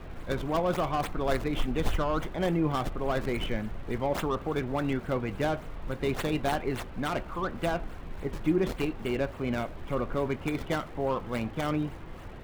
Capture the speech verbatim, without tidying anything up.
as well as a hospitalization discharge and a new hospitalization. They've also reported one new COVID death, but they say that is not a current death. It's due to state data cleanup. Total COVID case count for Blaine County,